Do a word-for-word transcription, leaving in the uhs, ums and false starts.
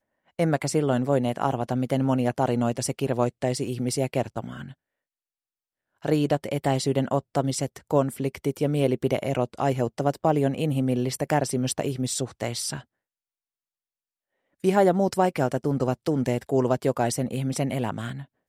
Emmekä silloin voineet arvata, miten monia tarinoita se kirvoittaisi ihmisiä kertomaan. Riidat, etäisyyden ottamiset, konfliktit ja mielipideerot aiheuttavat paljon inhimillistä kärsimystä ihmissuhteissa. Viha ja muut vaikealta tuntuvat tunteet kuuluvat jokaisen ihmisen elämään.